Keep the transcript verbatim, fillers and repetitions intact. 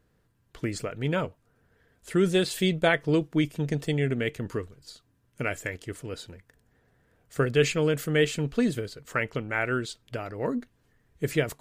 please let me know. Through this feedback loop, we can continue to make improvements, and I thank you for listening. For additional information, please visit franklin matters dot org. If you have